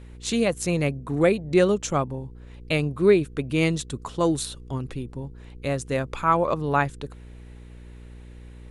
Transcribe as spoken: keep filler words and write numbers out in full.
She had seen a great deal of trouble, and grief begins to close on people as their power of life declines.